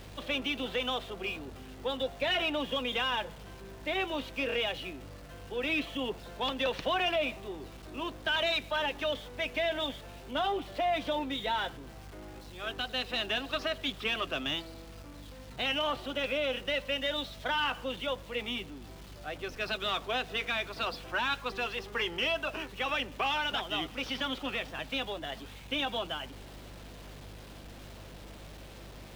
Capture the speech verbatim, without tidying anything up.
Ofendidos em nosso brio, quando querem nos humilhar, temos que reagir. Por isso, quando eu for eleito, lutarei para que os pequenos não sejam humilhados. O senhor está defendendo porque você é pequeno também. É nosso dever defender os fracos e oprimidos. Aí que você quer saber uma coisa? Fica aí com seus fracos, seus exprimidos, porque eu vou embora daqui. Não, não, precisamos conversar. Tenha bondade, tenha bondade.